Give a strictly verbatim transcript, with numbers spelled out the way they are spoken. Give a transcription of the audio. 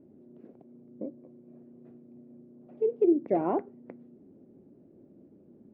Kitty, kitty, drop.